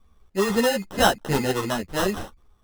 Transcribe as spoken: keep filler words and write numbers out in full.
It was an old duck came out of my place.